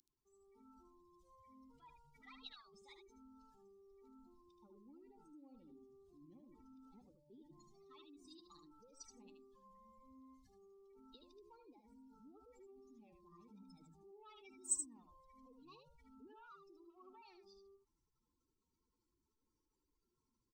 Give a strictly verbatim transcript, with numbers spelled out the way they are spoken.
But when I get all upset, a word of warning: no one will ever beat us at hide and seek on this ranch. If you find us, you'll get a little firefly that's as bright as the snow. Okay? We're off to the lower ranch.